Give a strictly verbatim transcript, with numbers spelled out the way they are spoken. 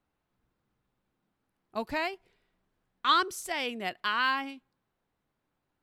Okay? I'm saying that I